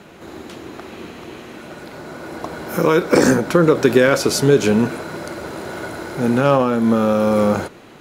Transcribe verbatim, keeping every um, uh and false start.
Well, I turned up the gas a smidgen, and now I'm uh,